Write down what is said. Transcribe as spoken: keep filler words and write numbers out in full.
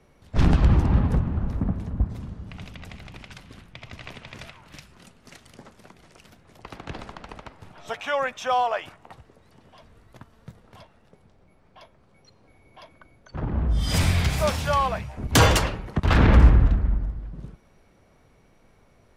Securing Charlie. Got Charlie.